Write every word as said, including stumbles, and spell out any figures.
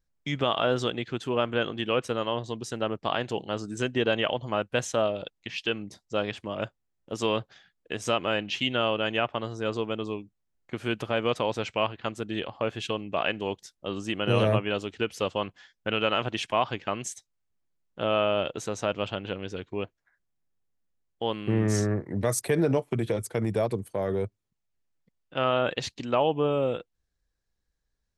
überall so in die Kultur reinblenden und die Leute dann auch noch so ein bisschen damit beeindrucken. Also die sind dir dann ja auch nochmal besser gestimmt, sage ich mal. Also ich sag mal, in China oder in Japan ist es ja so, wenn du so gefühlt drei Wörter aus der Sprache kannst, sind die häufig schon beeindruckt. Also sieht man ja auch immer Ja. wieder so Clips davon. Wenn du dann einfach die Sprache kannst, äh, ist das halt wahrscheinlich irgendwie sehr cool. Und Hm, was käme denn noch für dich als Kandidat in Frage? äh, ich glaube,